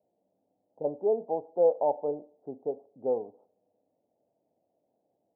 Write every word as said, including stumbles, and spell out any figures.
Campaign poster often features girls.